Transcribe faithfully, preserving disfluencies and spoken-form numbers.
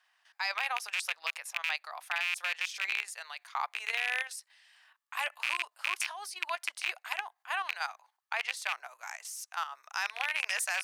I might also just, like, look at some of my girlfriends' registries and, like, copy theirs. I, who who tells you what to do? I don't I don't know. I just don't know, guys. Um, I'm learning this as